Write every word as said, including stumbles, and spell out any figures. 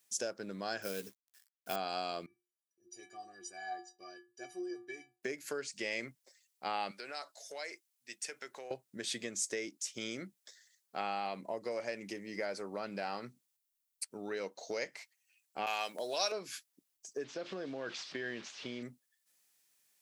step into my hood um, and take on our Zags. But definitely a big, big first game. Um, they're not quite the typical Michigan State team. Um, I'll go ahead and give you guys a rundown real quick. Um, a lot of, it's definitely a more experienced team.